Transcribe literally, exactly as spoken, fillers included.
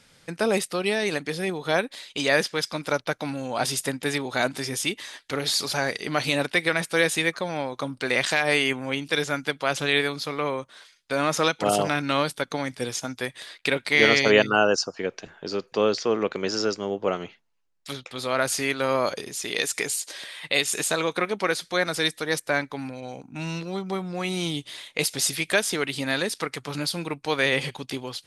Cuenta la historia y la empieza a dibujar y ya después contrata como asistentes dibujantes y así, pero es, o sea, imaginarte que una historia así de como compleja y muy interesante pueda salir de un solo, de una sola Wow, persona, no, está como interesante. Creo yo no sabía que, nada de eso, fíjate. Eso, todo esto, lo que me dices es nuevo para mí. pues, pues ahora sí lo, eh, sí, es que es, es, es algo, creo que por eso pueden hacer historias tan como muy, muy, muy específicas y originales, porque pues no es un grupo de ejecutivos.